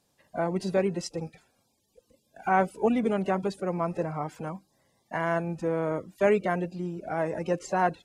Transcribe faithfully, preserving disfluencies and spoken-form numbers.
uh, which is very distinctive. I've only been on campus for a month and a half now, and uh, very candidly, I, I get sad